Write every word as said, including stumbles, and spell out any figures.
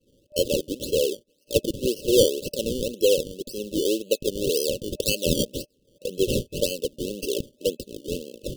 As I did so, I could hear hails coming and going between the old buccaneer and his comrades, and this sound of danger lent me wings.